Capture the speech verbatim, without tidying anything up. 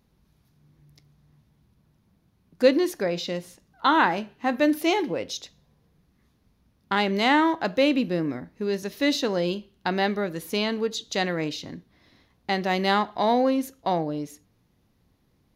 Goodness gracious, I have been sandwiched. I am now a baby boomer who is officially a member of the sandwich generation, and I now always, always